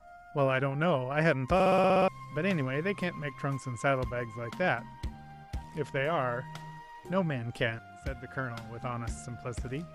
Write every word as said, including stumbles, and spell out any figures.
Well, I don't know. I hadn't thought. But anyway, they can't make trunks and saddlebags like that. If they are, no man can, said the colonel with honest simplicity.